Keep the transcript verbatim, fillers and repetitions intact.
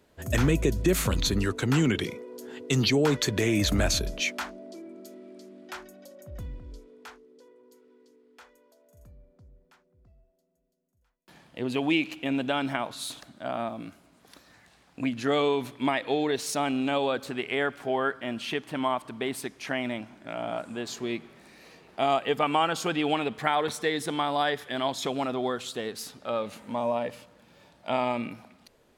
and make a difference in your community. Enjoy today's message. It was a week in the Dunn house. Um, we drove my oldest son, Noah, to the airport and shipped him off to basic training uh, this week. Uh, if I'm honest with you, one of the proudest days of my life and also one of the worst days of my life. Um,